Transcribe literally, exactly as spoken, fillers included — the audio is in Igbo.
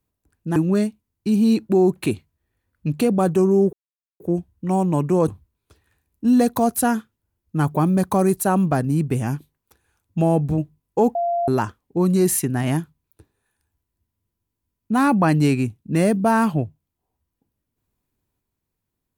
na-enwe ihe ịkpa oke nke gbadoro ụkwụ n'ọnọdụ ọchịchị, nlekọta nakwa mmekọrịta mba na ibe ha, ma ọ bụ oke ala onye si na ya. N'agbanyeghị na ebe ahụ